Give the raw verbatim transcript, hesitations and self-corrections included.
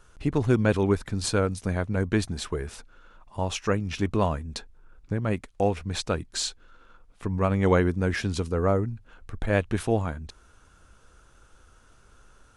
People who meddle with concerns they have no business with are strangely blind. They make odd mistakes, from running away with notions of their own, prepared beforehand.